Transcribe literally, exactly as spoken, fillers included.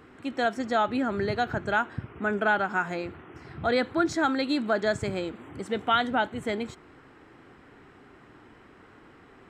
की तरफ से जवाबी हमले का खतरा मंडरा रहा है और यह पुंछ हमले की वजह से है। इसमें पांच भारतीय सैनिक